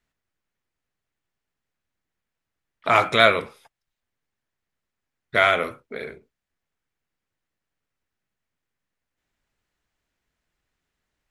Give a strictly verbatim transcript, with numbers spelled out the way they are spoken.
Ah, claro, claro. eh,